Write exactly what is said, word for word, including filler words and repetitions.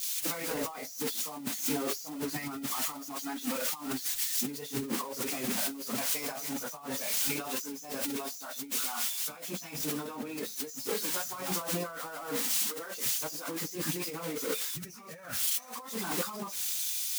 very good advice, which is from, you know, someone whose name I'm, I promise not to mention, but a prominent musician who also became a Muslim, had stayed out since their father's day. He loved it, so he said that he would like to start to read the Quran. So I keep saying to people, no, don't read it, listen to it. That's why people like me are, are, are reverting. That's exactly, we can see completely how we do it. You can see it, yeah. Oh, of course we can, because